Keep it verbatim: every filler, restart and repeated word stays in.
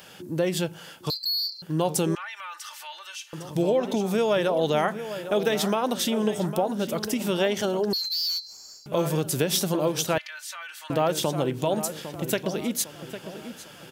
Deze natte meimaand gevallen, dus behoorlijke hoeveelheden al daar. En ook deze maandag zien we nog een band met actieve regen en onweer over het westen van Oostenrijk en het zuiden van Duitsland. Nou, die band die trekt nog iets...